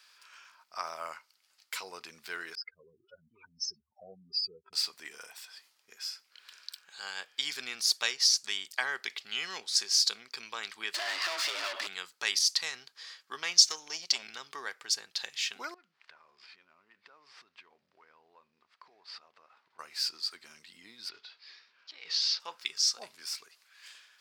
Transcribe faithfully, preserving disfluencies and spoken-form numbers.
are coloured in various colours and painted on the surface of the Earth. Yes. Uh, even in space, the Arabic numeral system, combined with a healthy helping of base ten, remains the leading number representation. Well, it does, you know, it does the job well, and of course other races are going to use it. Yes, obviously. Obviously.